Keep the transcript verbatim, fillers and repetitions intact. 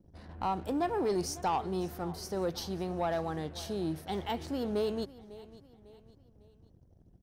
Um, it never really stopped me from still achieving what I want to achieve, and actually made me